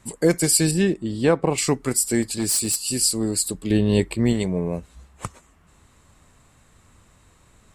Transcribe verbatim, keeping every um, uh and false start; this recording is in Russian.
В этой связи я прошу представителей свести свои выступления к минимуму.